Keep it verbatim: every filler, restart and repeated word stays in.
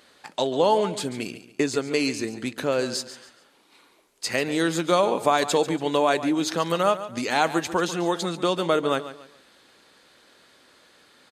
alone to me is amazing, because ten years ago, if I had told people no I D was coming up, the average person who works in this building might have been like,